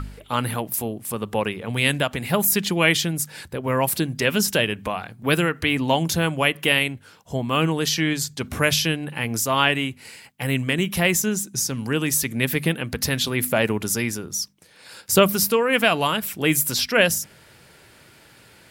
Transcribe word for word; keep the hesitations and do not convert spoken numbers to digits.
unhelpful for the body, and we end up in health situations that we're often devastated by, whether it be long-term weight gain, hormonal issues, depression, anxiety, and in many cases, some really significant and potentially fatal diseases. So if the story of our life leads to stress,